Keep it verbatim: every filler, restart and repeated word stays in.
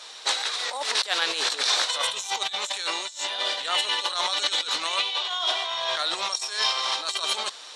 όπου και αν ανήκει. Σε αυτούς τους κοντινούς καιρούς, οι άνθρωποι του γραμμάτου και των τεχνών καλούμαστε να σταθούμε